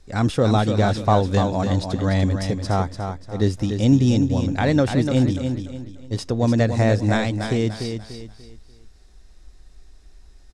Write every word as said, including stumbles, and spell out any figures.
I'm sure a lot of you guys follow them on Instagram and TikTok. It is the Indian woman. I didn't know she was Indian. It's the woman that has nine kids.